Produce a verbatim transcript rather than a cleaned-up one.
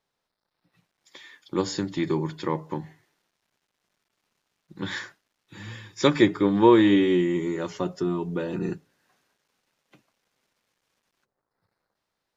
L'ho sentito purtroppo. So che con voi ha fatto bene.